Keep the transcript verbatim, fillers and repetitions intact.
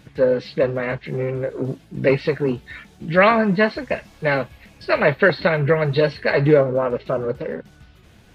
to spend my afternoon basically drawing Jessica. Now, it's not my first time drawing Jessica. I do have a lot of fun with her.